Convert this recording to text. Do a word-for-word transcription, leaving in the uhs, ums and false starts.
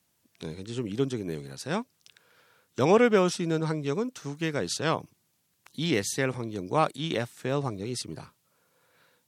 네, 굉장히 좀 이론적인 내용이라서요. 영어를 배울 수 있는 환경은 두 개가 있어요. 이에스엘 환경과 이에프엘 환경이 있습니다.